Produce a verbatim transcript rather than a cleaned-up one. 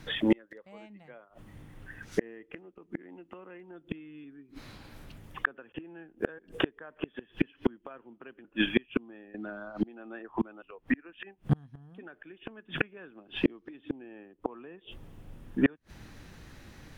σημεία διαφορετικά. Ε, ναι. ε, εκείνο το οποίο είναι τώρα είναι ότι καταρχήν ε, και κάποιες αισθήσεις που υπάρχουν πρέπει να τις σβήσουμε, να μην έχουμε αναζωοπήρωση mm-hmm. και να κλείσουμε τις φυγές μας, οι οποίες είναι πολλές, διότι